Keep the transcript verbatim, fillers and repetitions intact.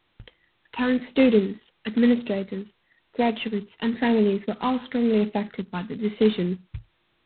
Current students, administrators, graduates, and families were all strongly affected by the decision.